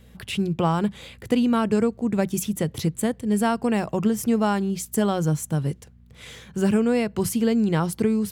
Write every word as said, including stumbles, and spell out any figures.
Akční plán, který má do roku dva tisíce třicet nezákonné odlesňování zcela zastavit. Zahrnuje posílení nástrojů